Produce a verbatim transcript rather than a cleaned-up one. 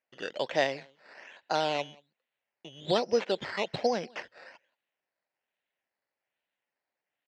Good, okay. Um, what was the po point?